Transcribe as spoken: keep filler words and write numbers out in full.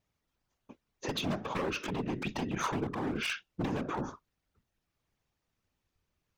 C'est une approche que les députés du fond de poche désapprouvent.